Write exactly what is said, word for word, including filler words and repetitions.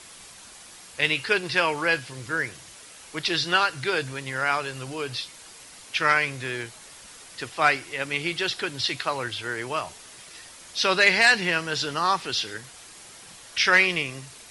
And he couldn't tell red from green, which is not good when you're out in the woods trying to to fight. I mean, he just couldn't see colors very well. So they had him as an officer training